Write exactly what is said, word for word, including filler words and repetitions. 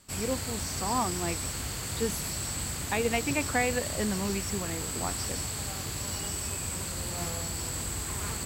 beautiful song. Like, just, I, and I think I cried in the movie too when I watched it.